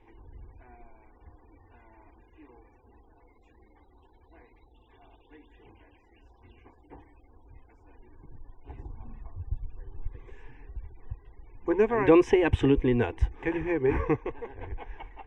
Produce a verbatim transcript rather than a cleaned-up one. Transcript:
uh, uh, field to play uh, late field that is interesting because uh, it is not fun to play with late. Whenever Don't I say absolutely not. Can you hear me?